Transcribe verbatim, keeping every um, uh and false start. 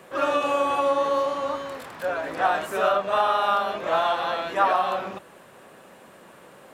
dengan semangat yang